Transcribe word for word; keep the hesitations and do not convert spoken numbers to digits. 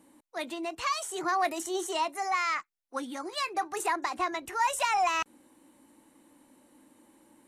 我真的太喜欢我的新鞋子了，我永远都不想把它们脱下来。